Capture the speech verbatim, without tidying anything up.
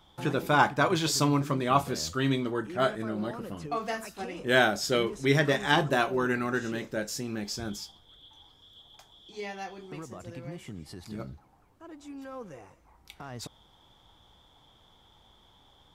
after the fact. That was just someone from the office screaming the word cut into a microphone. Oh, that's funny. Yeah, so we had to add that word in order to make that scene make sense. Yeah, that wouldn't make sense. Robotic ignition system. Yep. How did you know that? I